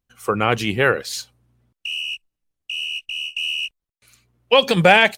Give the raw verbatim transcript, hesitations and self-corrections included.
for Najee Harris. Welcome back